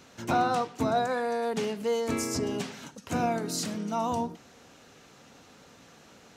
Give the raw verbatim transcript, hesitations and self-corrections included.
upward if it's too personal.